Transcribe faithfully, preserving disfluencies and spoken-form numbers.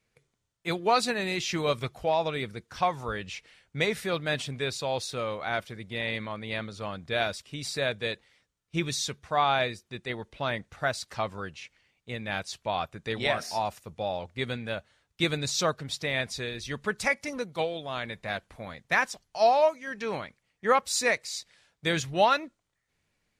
it wasn't an issue of the quality of the coverage. Mayfield mentioned this also after the game on the Amazon desk. He said that he was surprised that they were playing press coverage in that spot, that they yes. weren't off the ball, given the given the circumstances. You're protecting the goal line at that point. That's all you're doing. You're up six. There's one